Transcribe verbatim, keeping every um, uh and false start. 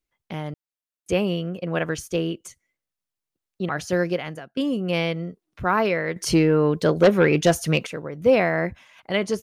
and staying in whatever state, you know, our surrogate ends up being in prior to delivery, just to make sure we're there. And it just